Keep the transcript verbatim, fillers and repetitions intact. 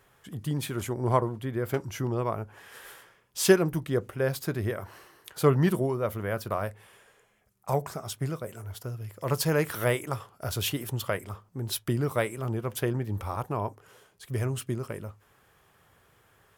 i din situation, nu har du de der femogtyve medarbejdere, selvom du giver plads til det her, så vil mit råd i hvert fald være til dig, afklare spillereglerne stadigvæk. Og der taler ikke regler, altså chefens regler, men spilleregler, netop tale med din partner om, skal vi have nogle spilleregler?